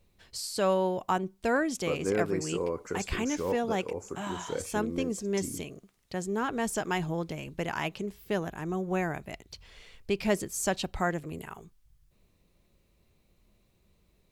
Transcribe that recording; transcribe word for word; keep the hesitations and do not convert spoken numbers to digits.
So on Thursdays every week, I kind of feel like uh, something's missing. Does not mess up my whole day, but I can feel it. I'm aware of it because it's such a part of me now.